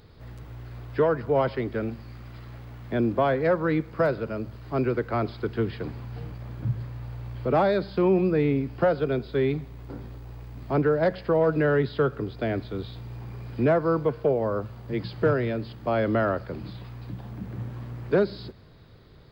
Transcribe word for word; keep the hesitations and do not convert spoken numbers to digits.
George Washington, and by every president under the Constitution. But I assumed the presidency under extraordinary circumstances never before experienced by Americans. This